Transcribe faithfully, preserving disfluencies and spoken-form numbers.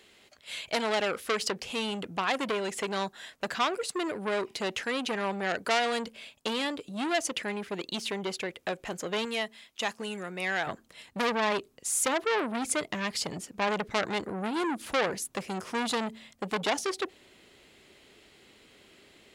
In a letter first obtained by the Daily Signal, the congressman wrote to Attorney General Merrick Garland and U S Attorney for the Eastern District of Pennsylvania, Jacqueline Romero. They write, several recent actions by the department reinforce the conclusion that the Justice Department